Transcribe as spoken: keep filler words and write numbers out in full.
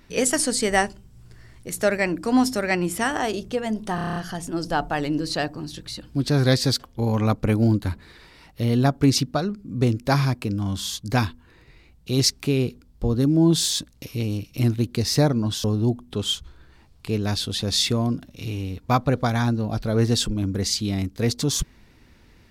Esa sociedad, está organ- ¿cómo está organizada y qué ventajas nos da para la industria de la construcción? Muchas gracias por la pregunta. Eh, la principal ventaja que nos da es que podemos eh, enriquecernos productos que la asociación eh, va preparando a través de su membresía. Entre estos